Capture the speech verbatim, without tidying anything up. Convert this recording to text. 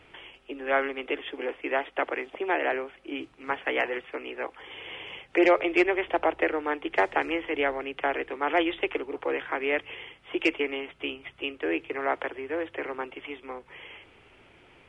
indudablemente su velocidad está por encima de la luz y más allá del sonido. Pero entiendo que esta parte romántica también sería bonita retomarla. Yo sé que el grupo de Javier sí que tiene este instinto y que no lo ha perdido, este romanticismo